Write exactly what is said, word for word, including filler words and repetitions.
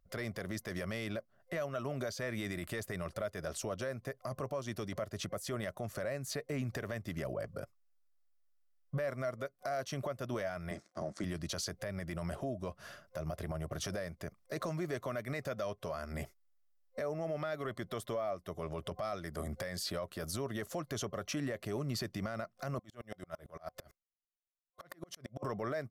tre interviste via mail e a una lunga serie di richieste inoltrate dal suo agente a proposito di partecipazioni a conferenze e interventi via web. Bernard ha cinquantadue anni, ha un figlio diciassettenne di nome Hugo, dal matrimonio precedente, e convive con Agneta da otto anni. È un uomo magro e piuttosto alto, col volto pallido, intensi occhi azzurri e folte sopracciglia che ogni settimana hanno bisogno di una regolata. Qualche goccia di burro bollente